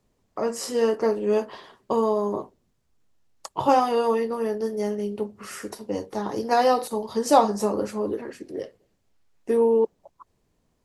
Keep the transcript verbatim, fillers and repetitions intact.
而且感觉，呃，花样游泳运动员的年龄都不是特别大，应该要从很小很小的时候就开始练。比如